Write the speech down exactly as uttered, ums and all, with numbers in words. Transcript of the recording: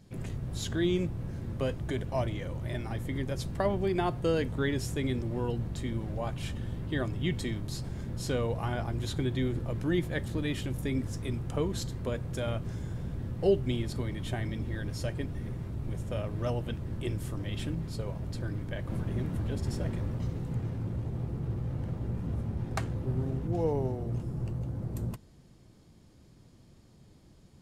screen, but good audio, and I figured that's probably not the greatest thing in the world to watch here on the YouTubes. So I, I'm just going to do a brief explanation of things in post, but uh, old me is going to chime in here in a second with uh, relevant information, so I'll turn you back over to him for just a second. Whoa.